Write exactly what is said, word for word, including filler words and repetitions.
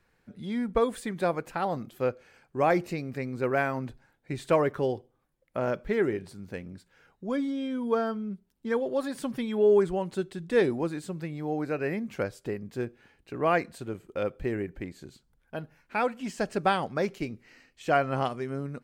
You both seem to have a talent for writing things around historical uh, periods and things. Were you, um, you know, what was it something you always wanted to do? Was it something you always had an interest in to, to write sort of uh, period pieces? And how did you set about making Shine on the Heart of the Moon